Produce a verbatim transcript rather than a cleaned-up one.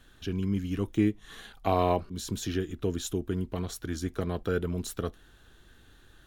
vyjádřenými výroky a myslím si, že i to vystoupení pana Strizika na té demonstraci